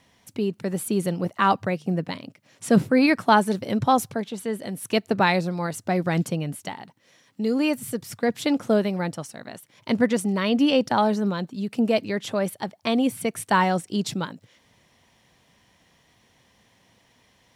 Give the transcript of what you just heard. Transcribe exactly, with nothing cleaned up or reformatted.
speed for the season without breaking the bank. So free your closet of impulse purchases and skip the buyer's remorse by renting instead. Nuuly is a subscription clothing rental service, and for just ninety-eight dollars a month, you can get your choice of any six styles each month.